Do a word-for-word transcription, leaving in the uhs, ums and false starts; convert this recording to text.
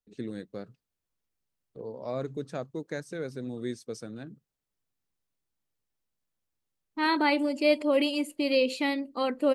खिलूँ एक बार। तो और कुछ आपको कैसे वैसे मूवीज पसंद है? हाँ भाई, मुझे थोड़ी इंस्पिरेशन और थोड़ी